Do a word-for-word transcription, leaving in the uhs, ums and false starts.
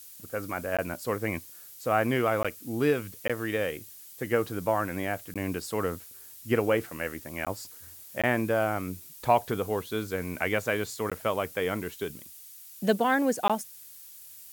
because of my dad and that sort of thing. And so I knew I like lived every day to go to the barn in the afternoon to sort of get away from everything else and um, talk to the horses. And I guess I just sort of felt like they understood me. The barn was also